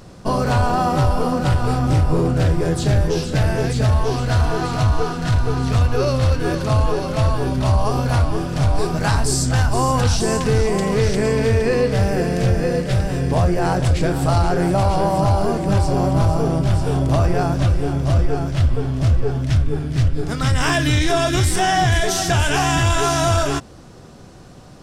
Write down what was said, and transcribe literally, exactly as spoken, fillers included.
دیوونه چشم یارم جنون کارم کارم رسم عاشقینه باید که فریاد بزنم باید من علی و دوستش دارم